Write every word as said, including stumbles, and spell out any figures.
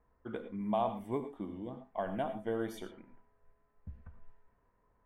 Mabvuku are not very certain.